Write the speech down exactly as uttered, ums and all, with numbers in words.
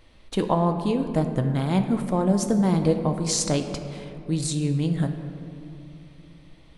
to argue that the man who follows the mandate of his state, resuming her